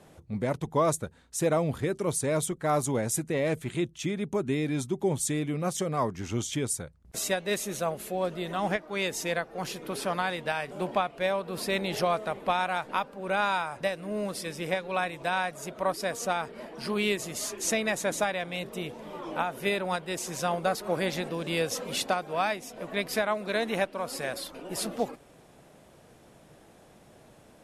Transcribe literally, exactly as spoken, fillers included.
Humberto Costa será um retrocesso caso o S T F retire poderes do Conselho Nacional de Justiça. Se a decisão for de não reconhecer a constitucionalidade do papel do C N J para apurar denúncias, irregularidades e processar juízes sem necessariamente haver uma decisão das corregedorias estaduais, eu creio que será um grande retrocesso. Isso por